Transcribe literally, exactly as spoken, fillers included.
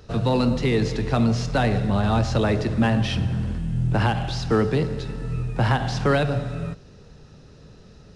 For volunteers to come and stay at my isolated mansion. Perhaps for a bit, perhaps forever.